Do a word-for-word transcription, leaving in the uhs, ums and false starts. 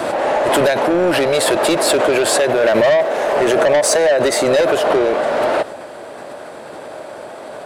Et tout d'un coup, j'ai mis ce titre, Ce que je sais de la mort, et je commençais à dessiner parce que